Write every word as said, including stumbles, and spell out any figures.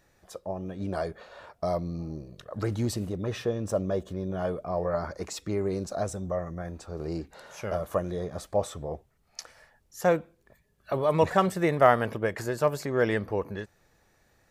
on, you know, um, reducing the emissions and making, you know, our experience as environmentally sure. uh, friendly as possible. So, and we'll come to the environmental bit because it's obviously really important.